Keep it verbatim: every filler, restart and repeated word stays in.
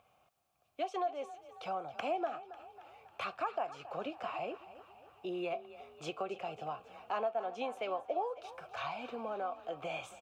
吉野です。今日のテーマ、たかが自己理解？いいえ、自己理解とはあなたの人生を大きく変えるものです。